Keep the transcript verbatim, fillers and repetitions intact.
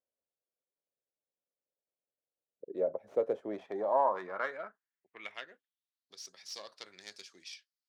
يعني باحسّها تشويش، هي آه، هي رايقة وكل حاجة، بس باحسّها أكتر إن هي تشويش.